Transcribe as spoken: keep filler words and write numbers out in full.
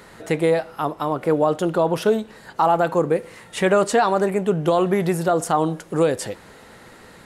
থেকে আমাকে ওয়ালটনকে অবশ্যই আলাদা করবে সেটা হচ্ছে আমাদের কিন্তু ডলবি ডিজিটাল সাউন্ড রয়েছে।